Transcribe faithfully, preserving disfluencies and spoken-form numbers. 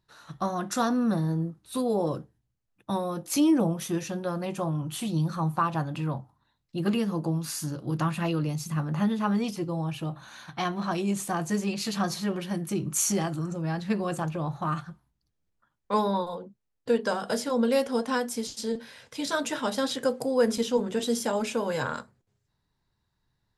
嗯，专门做呃金融学生的那种去银行发展的这种一个猎头公司，我当时还有联系他们，但是他们一直跟我说，哎呀不好意思啊，最近市场其实不是很景气啊，怎么怎么样，就会跟我讲这种话。哦，对的，而且我们猎头它其实听上去好像是个顾问，其实我们就是销售呀。